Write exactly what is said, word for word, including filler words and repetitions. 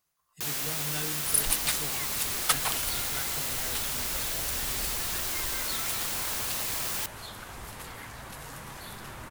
It is well known for its performance in defense of Latin American